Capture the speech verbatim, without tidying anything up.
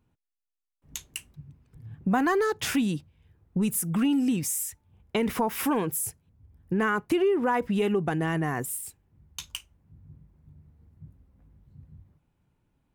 Banana tree with green leaves, and for front, na three ripe yellow bananas.